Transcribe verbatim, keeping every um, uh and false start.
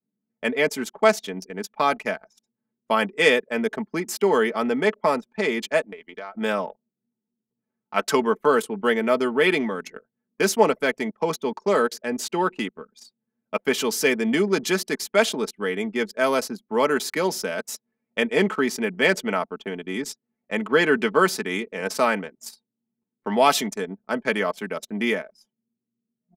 and answers questions in his podcast. Find it and the complete story on the MCPONs page at Navy dot mil. October first will bring another rating merger, this one affecting postal clerks and storekeepers. Officials say the new logistics specialist rating gives L S's broader skill sets, an increase in advancement opportunities, and greater diversity in assignments. From Washington, I'm Petty Officer Dustin Diaz.